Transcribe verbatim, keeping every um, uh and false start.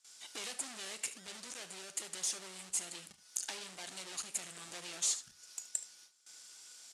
Erakundeek beldurra diote desobedientziari, haien barne logikaren ondorioz.